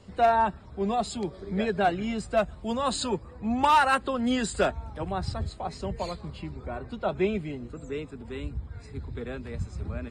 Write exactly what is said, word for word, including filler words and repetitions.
o nosso Obrigado. medalhista, o nosso maratonista. É uma satisfação falar contigo, cara. Tu tá bem, Vini? Tudo bem, tudo bem. Se recuperando aí essa semana.